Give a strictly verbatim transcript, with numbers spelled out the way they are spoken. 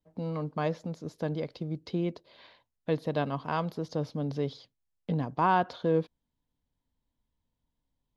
und meistens ist dann die Aktivität, weil es ja dann auch abends ist, dass man sich in 'ner Bar trifft